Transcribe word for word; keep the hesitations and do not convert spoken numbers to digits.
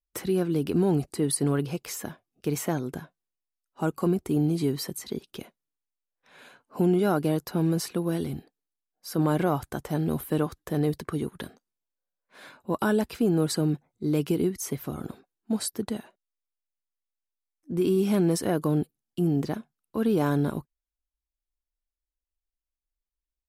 trevlig mångtusenårig häxa, Griselda, har kommit in i ljusets rike. Hon jagar Thomas Llewellyn, som har ratat henne och förrått henne ute på jorden. Och alla kvinnor som lägger ut sig för honom måste dö. Det är i hennes ögon Indra, Oriana och